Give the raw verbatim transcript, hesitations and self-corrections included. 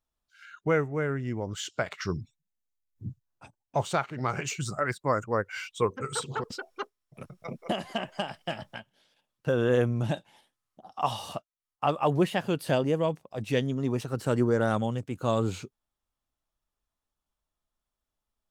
Where where are you on the spectrum? Oh, sacking managers, that is, by the way. Sorry. um, oh, I, I wish I could tell you, Rob. I genuinely wish I could tell you where I am on it, because